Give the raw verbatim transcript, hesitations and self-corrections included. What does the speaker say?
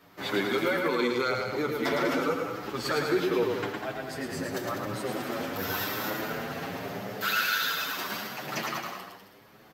Good night, Billy. Uh, yeah, you guys have a side visual. I didn't see the second one. I saw the first one.